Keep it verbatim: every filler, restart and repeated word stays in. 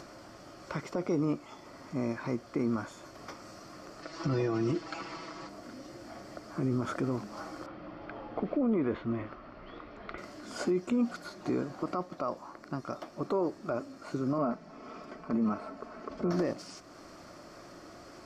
滝竹に、えー、入っています。このようにありますけど、ここにですね、水金窟っていうポタポタをなんか音がするのがあります。それで